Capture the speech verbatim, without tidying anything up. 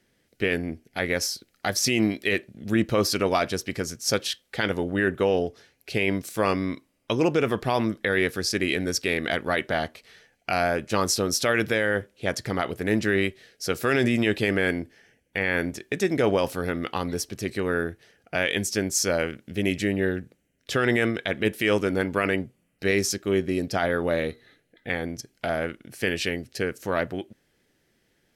been, I guess, I've seen it reposted a lot just because it's such kind of a weird goal, came from a little bit of a problem area for City in this game at right back. Uh, John Stones started there. He had to come out with an injury. So Fernandinho came in, and it didn't go well for him on this particular uh, instance. Uh, Vinny Junior turning him at midfield and then running basically the entire way and uh, finishing to for I believe.